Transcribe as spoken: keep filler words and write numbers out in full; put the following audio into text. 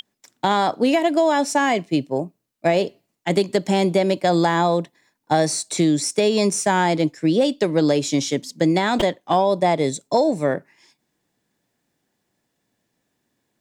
Uh, we got to go outside, people, right? I think the pandemic allowed us to stay inside and create the relationships. But now that all that is over,